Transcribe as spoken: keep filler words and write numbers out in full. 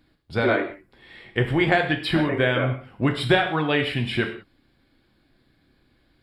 Is that right? If we had the two of them, so. which that relationship